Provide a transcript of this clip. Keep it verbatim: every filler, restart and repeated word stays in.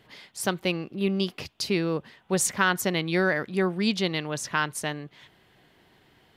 something unique to Wisconsin and your your region in Wisconsin.